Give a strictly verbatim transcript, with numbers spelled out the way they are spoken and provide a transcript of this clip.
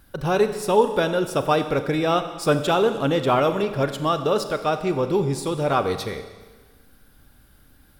આધારિત સૌર પેનલ સફાઈ પ્રક્રિયા, સંચાલન અને જાળવણી ખર્ચમાં દસ ટકાથી વધુ હિસ્સો ધરાવે છે.